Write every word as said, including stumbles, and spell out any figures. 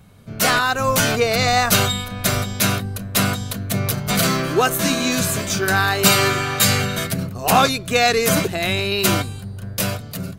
God, oh yeah. What's the use of trying? All you get is pain.